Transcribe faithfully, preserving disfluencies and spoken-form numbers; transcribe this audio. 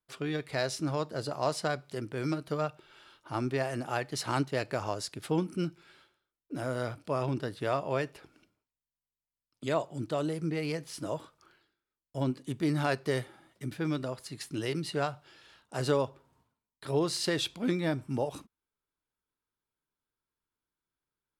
früher geheißen hat. Also außerhalb dem Böhmertor haben wir ein altes Handwerkerhaus gefunden, äh, ein paar hundert Jahre alt. Ja, und da leben wir jetzt noch. Und ich bin heute im fünfundachtzigsten Lebensjahr. Also große Sprünge machen